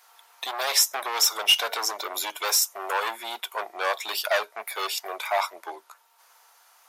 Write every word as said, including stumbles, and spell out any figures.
Die nächsten größeren Städte sind im Südwesten Neuwied und nördlich Altenkirchen und Hachenburg.